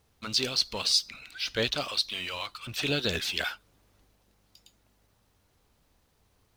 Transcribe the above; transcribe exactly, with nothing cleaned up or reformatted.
Kamen sie aus Boston, später aus New York und Philadelphia.